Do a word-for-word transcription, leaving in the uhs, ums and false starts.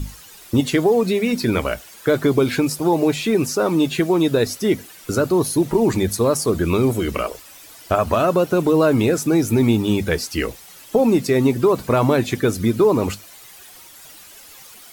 Ничего удивительного, как и большинство мужчин, сам ничего не достиг, зато супружницу особенную выбрал. А баба-то была местной знаменитостью. Помните анекдот про мальчика с бидоном,